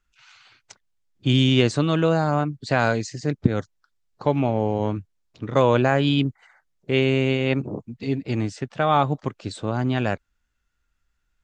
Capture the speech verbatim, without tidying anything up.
Y eso no lo daban, o sea, ese es el peor como rol ahí eh, en, en ese trabajo porque eso daña la